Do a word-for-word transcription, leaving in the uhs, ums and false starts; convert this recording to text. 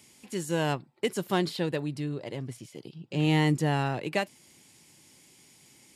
It is a, it's a fun show that we do at Embassy City. And uh, it got